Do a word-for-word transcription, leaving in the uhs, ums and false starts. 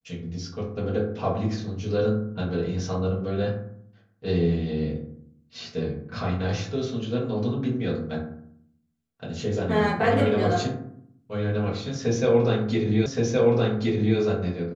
Çünkü Discord'da böyle public sunucuların hani böyle insanların böyle eee, işte kaynaştığı sunucuların olduğunu bilmiyordum ben. Hani şey Ha, zannediyordum. ben Oyun de oynamak bilmiyordum. için oyun oynamak için sese oradan giriliyor. Sese oradan giriliyor zannediyordum.